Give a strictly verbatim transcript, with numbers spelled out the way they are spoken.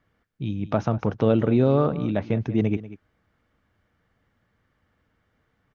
y pasan por todo el río y la gente tiene que